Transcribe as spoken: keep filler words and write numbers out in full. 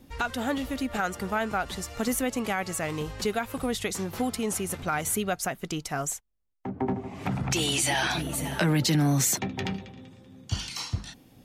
Up to one hundred fifty pounds combined vouchers. Participating garages only. Geographical restrictions and full T and C's apply. See website for details. Deezer. Deezer. Originals.